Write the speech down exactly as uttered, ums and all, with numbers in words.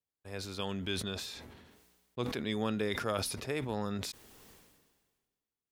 has his own business, looked at me one day across the table and